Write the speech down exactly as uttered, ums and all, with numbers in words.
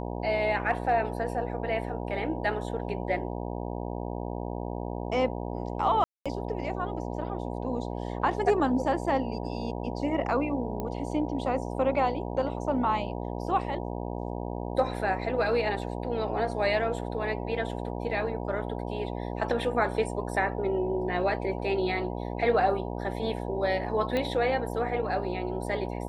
آه عارفة مسلسل الحب لا يفهم الكلام؟ ده مشهور جدا. اه آه، شفت فيديوهات عنه بس بصراحه ما شفتوش. عارفه انت لما المسلسل ي- يتشهر قوي وتحسي انت مش عايزه تتفرجي عليه، ده اللي حصل معايا، بس هو حلو. تحفة، حلو قوي. انا شفته وانا صغيرة وشفته وانا كبيرة، شفته كتير قوي وكررته كتير. حتى بشوفه على الفيسبوك ساعات من وقت للتاني. يعني حلو قوي، خفيف، وهو طويل شوية بس هو حلو قوي، يعني مسلي، تحس